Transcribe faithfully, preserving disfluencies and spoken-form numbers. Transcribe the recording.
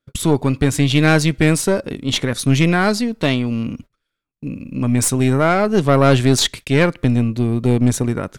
a pessoa quando pensa em ginásio pensa, inscreve-se num ginásio, tem um, uma mensalidade, vai lá às vezes que quer, dependendo do, da mensalidade